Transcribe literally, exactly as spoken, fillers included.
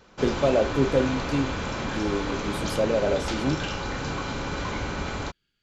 pas la totalité de, de son salaire à la saison.